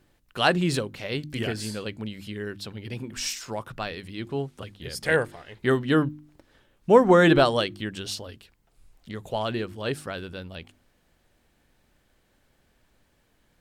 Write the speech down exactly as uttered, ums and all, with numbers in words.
glad he's okay because, yes. you know, like when you hear someone getting struck by a vehicle, like yeah, it's terrifying. You're you're more worried about like your just like your quality of life rather than like